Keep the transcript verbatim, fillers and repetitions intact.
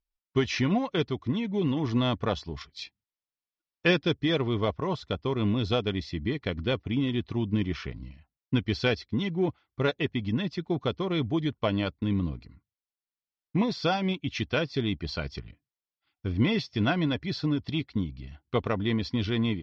Почему эту книгу нужно прослушать? Это первый вопрос, который мы задали себе, когда приняли трудное решение — написать книгу про эпигенетику, которая будет понятной многим. Мы сами и читатели, и писатели. Вместе нами написаны три книги по проблеме снижения